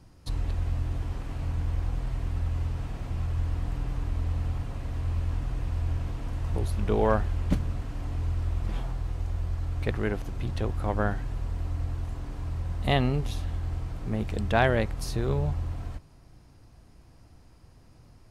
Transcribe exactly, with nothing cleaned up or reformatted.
Close the door. Get rid of the pitot cover. And make a direct to